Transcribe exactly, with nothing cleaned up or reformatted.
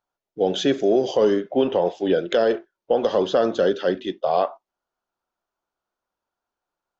黃師傅去觀塘富人街幫個後生仔睇跌打